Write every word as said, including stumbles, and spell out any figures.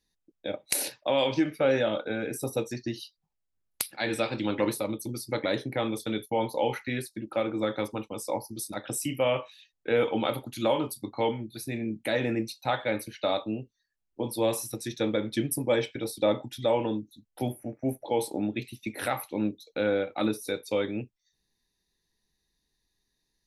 Ja, aber auf jeden Fall, ja, äh, ist das tatsächlich eine Sache, die man, glaube ich, damit so ein bisschen vergleichen kann, dass wenn du jetzt morgens aufstehst, wie du gerade gesagt hast, manchmal ist es auch so ein bisschen aggressiver, äh, um einfach gute Laune zu bekommen, ein bisschen in den, geil in den Tag reinzustarten. Und so hast du es natürlich dann beim Gym zum Beispiel, dass du da gute Laune und Puff, Puff, Puff brauchst, um richtig viel Kraft und äh, alles zu erzeugen.